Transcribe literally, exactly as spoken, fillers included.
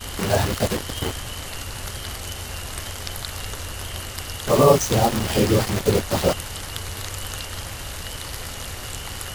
الأهل كتبوا. خلاص يا عم حلو، احنا كده اتفقنا.